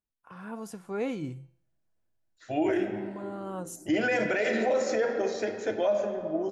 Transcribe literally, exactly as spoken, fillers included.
Ah, você foi? Que Fui e massa. lembrei de você, porque eu sei que você gosta de música.